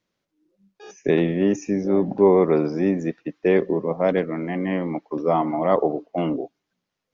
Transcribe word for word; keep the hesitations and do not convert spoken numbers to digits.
serivisi z'ubworozi zifite uruhare runini mu kuzamura ubukungu